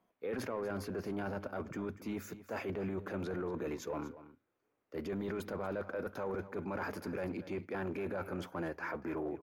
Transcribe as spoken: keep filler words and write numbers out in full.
ኤርትራውያን ስደተኛታት ኣብ ጅቡቲ ፍታሕ ይደልዩ ከም ዘለዎ ገሊጾም ተጀሚሩ ዝተባሃለ ቀጥታዊ ርክብ መራሕቲ ትግራይን ኢትዮጵያን ጌጋ ከም ዝኾነ ተሓቢሩ